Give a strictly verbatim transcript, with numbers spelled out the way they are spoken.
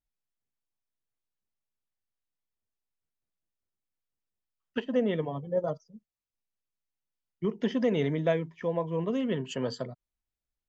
Yurt dışı deneyelim abi, ne dersin? Yurt dışı deneyelim. İlla yurt dışı olmak zorunda değil benim için mesela.